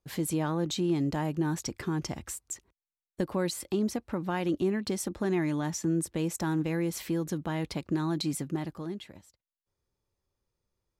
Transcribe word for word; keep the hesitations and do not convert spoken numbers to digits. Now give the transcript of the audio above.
physiology, and diagnostic contexts. The course aims at providing interdisciplinary lessons based on various fields of biotechnologies of medical interest.